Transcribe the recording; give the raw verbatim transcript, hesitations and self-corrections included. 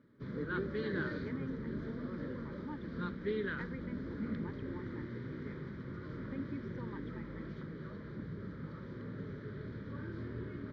La fila. La fila. Everything will make much more sense if you do. Thank you so much, my friend.